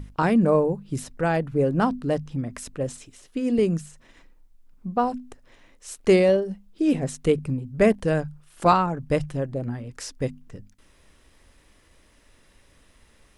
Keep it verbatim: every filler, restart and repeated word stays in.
I know his pride will not let him express his feelings, but still he has taken it better, far better than I expected.